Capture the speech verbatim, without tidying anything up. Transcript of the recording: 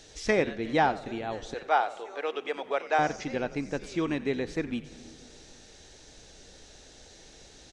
Serve gli altri, ha osservato, però dobbiamo guardarci dalla tentazione del servizio.